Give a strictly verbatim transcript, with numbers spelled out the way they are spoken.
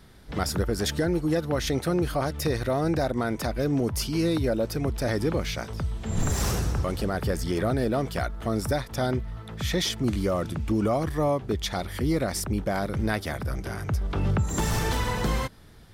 مسئول پزشکیان میگوید واشنگتن میخواهد تهران در منطقه مطیع ایالات متحده باشد. بانک مرکزی ایران اعلام کرد پانزده تن شش میلیارد دلار را به چرخه رسمی بر نگرداندند.